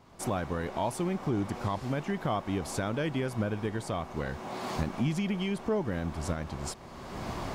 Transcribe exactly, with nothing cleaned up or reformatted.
This library also includes a complimentary copy of Sound Ideas MetaDigger software, an easy-to-use program designed to display